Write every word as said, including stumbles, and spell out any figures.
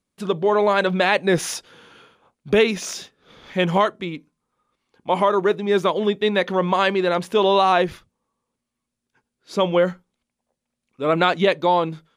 to the borderline of madness, bass, and heartbeat. My heart arrhythmia is the only thing that can remind me that I'm still alive somewhere, that I'm not yet gone